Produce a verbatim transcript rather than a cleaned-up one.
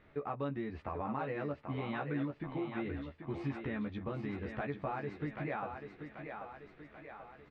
A bandeira estava amarela e em abril ficou verde. O sistema de bandeiras tarifárias foi criado.